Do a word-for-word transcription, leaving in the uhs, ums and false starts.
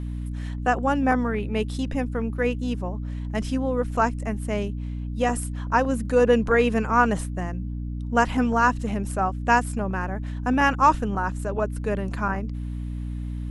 That one memory may keep him from great evil, and he will reflect and say, "Yes, I was good and brave and honest then." Let him laugh to himself, that's no matter. A man often laughs at what's good and kind.